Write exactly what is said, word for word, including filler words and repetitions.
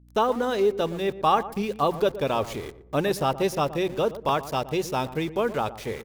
પ્રસ્તાવના એ તમને પાઠથી અવગત કરાવશે અને સાથે સાથે ગદ્ય પાઠ સાથે સાંકળી પણ રાખશે.